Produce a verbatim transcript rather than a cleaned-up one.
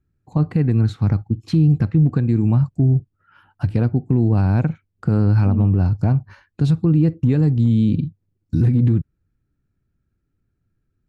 kok kayak dengar suara kucing tapi bukan di rumahku. Akhirnya aku keluar ke halaman Hmm. belakang, terus aku lihat dia lagi lagi duduk